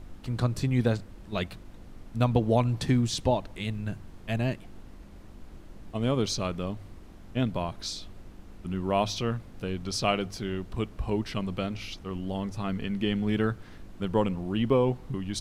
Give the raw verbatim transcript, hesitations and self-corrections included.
can continue their like number one, two spot in N A. On the other side, though, Sandbox, the new roster, they decided to put Poach on the bench, their longtime in-game leader. They brought in Rebo, who used